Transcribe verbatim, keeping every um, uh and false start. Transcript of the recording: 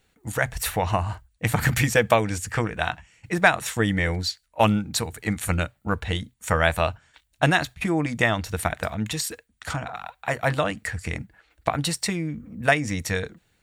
repertoire, if I could be so bold as to call it that, is about three meals on sort of infinite repeat forever. And that's purely down to the fact that I'm just kind of, I, I like cooking, but I'm just too lazy to